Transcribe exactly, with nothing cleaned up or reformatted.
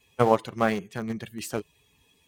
Una volta ormai ti hanno intervistato